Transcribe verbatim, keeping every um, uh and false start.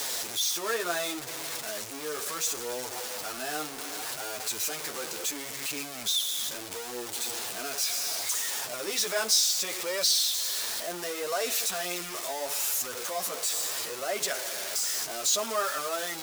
The storyline uh, here, first of all, and then uh, to think about the two kings involved in it. Uh, these events take place in the lifetime of the prophet Elijah, uh, somewhere around